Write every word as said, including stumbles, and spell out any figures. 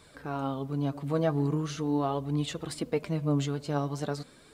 alebo nejakú voňavú rúžu, alebo niečo proste pekné v mojom živote, alebo zrazu